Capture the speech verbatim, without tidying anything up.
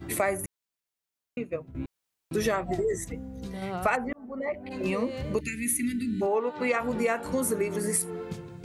faz incrível. Tu já viu esse? Fazia um bonequinho, botava em cima do bolo e arrodeado com os livros.